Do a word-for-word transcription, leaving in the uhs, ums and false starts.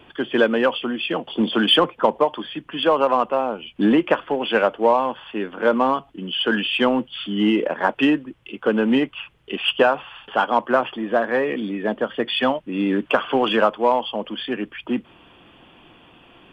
que c'est la meilleure solution. C'est une solution qui comporte aussi plusieurs avantages. Les carrefours giratoires, c'est vraiment une solution qui est rapide, économique, efficace. Ça remplace les arrêts, les intersections. Les carrefours giratoires sont aussi réputés